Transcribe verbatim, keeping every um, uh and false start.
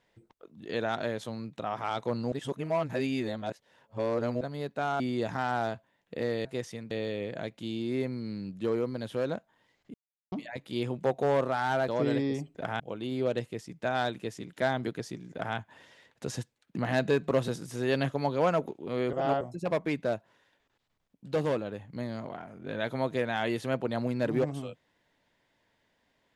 Era, es un, trabajaba con números y demás. Joder, muy amigueta y ajá, eh, que siente aquí, mm, yo vivo en Venezuela, y aquí es un poco rara, dólares, que Sí, si, ajá, bolívares, que si tal, que si el cambio, que si, ajá. Entonces, imagínate el proceso, entonces ya no es como que, bueno, cu- eh, me gusta claro. esa papita, dos dólares. Me- Era como que nada, y eso me ponía muy nervioso.